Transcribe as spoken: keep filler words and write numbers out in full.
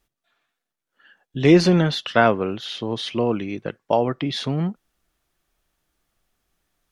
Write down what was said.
Laziness travels so slowly that poverty soon